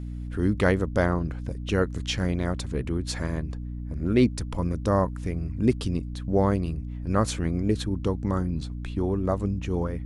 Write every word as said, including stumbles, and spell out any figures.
Prue gave a bound that jerked the chain out of Edward's hand, and leaped upon the dark thing, licking it, whining, and uttering little dog moans of pure love and joy.